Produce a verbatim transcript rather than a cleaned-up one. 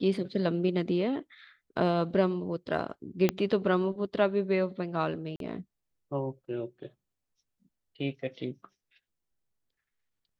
की सबसे लंबी नदी है अ, ब्रह्मपुत्र। गिरती तो ब्रह्मपुत्र भी बे ऑफ बंगाल में ही है। ओके ओके, ठीक है ठीक।